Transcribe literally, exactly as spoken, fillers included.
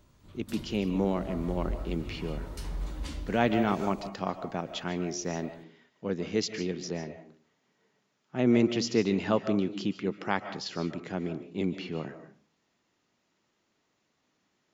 it became more and more impure. But I do not want to talk about Chinese Zen or the history of Zen. I am interested in helping you keep your practice from becoming impure.